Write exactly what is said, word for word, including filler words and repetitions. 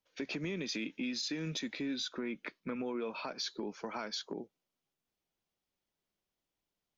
The community is zoned to Goose Creek Memorial High School for high school.